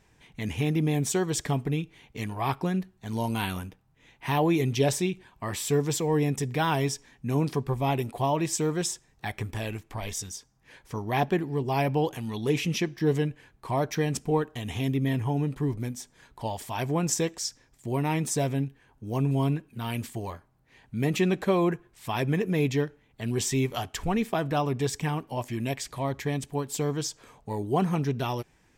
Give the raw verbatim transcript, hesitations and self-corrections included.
and handyman service company in Rockland and Long Island. Howie and Jesse are service-oriented guys known for providing quality service at competitive prices. For rapid, reliable, and relationship-driven car transport and handyman home improvements, call five one six, four nine seven, one one nine four. Mention the code five minute major and receive a twenty-five dollars discount off your next car transport service or one hundred dollars